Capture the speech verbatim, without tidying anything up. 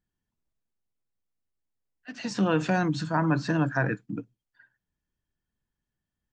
هتحس فعلا بصفة عامة السينما اتحرقت.